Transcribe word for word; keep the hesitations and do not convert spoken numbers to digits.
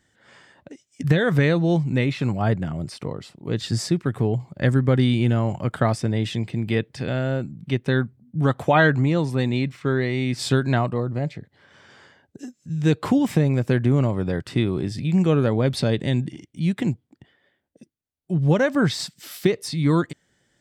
They're available nationwide now in stores, which is super cool. Everybody, you know, across the nation can get uh, get their required meals they need for a certain outdoor adventure. The cool thing that they're doing over there too is you can go to their website and you can, whatever fits your